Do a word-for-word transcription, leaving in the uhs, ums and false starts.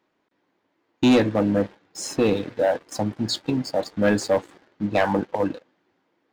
Here one might say that something stinks or smells of gammal oil.